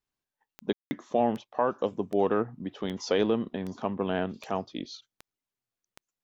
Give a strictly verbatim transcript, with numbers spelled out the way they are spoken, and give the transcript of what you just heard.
The creek forms part of the border between Salem and Cumberland counties.